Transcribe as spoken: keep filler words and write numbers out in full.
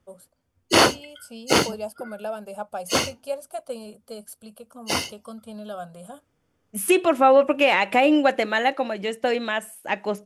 Sí, sí, podrías comer la bandeja paisa. ¿Qué quieres que te, te explique cómo qué contiene la bandeja? Sí, por favor, porque acá en Guatemala, como yo estoy más acostumbrada